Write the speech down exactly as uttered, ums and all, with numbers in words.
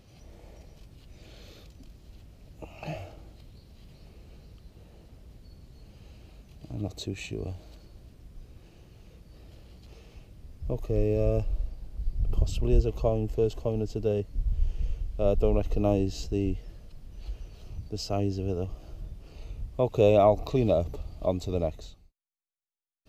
I'm not too sure. Okay, uh, possibly as a coin, first coin of today. I uh, don't recognise the the size of it though. Okay, I'll clean it up, on to the next.